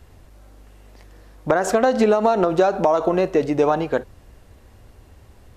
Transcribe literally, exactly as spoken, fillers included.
બનાસકાંઠા જિલ્લામાં નવજાત બાળકોને ત્યજી દેવાની ઘટના